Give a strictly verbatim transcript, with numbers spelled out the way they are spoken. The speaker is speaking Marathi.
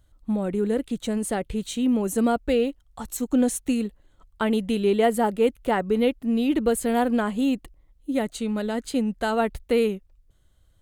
मॉड्यूलर किचनसाठीची मोजमापे अचूक नसतील आणि दिलेल्या जागेत कॅबिनेट नीट बसणार नाहीत याची मला चिंता वाटते.